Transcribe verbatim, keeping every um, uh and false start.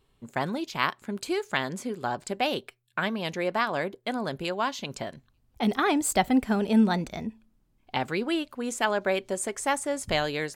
Friendly chat from two friends who love to bake. I'm Andrea Ballard in Olympia, Washington. And I'm Stefan Cohn in London. Every week, we celebrate the successes, failures,